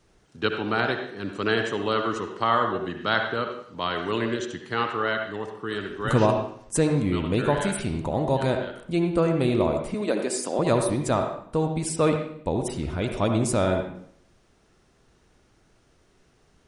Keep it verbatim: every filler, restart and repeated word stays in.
Diplomatic and financial levers of power will be backed up by willingness to counteract North Korean aggression. 佢話，正如美國之前講過嘅，應對未來挑釁嘅所有選擇都必須保持喺台面上。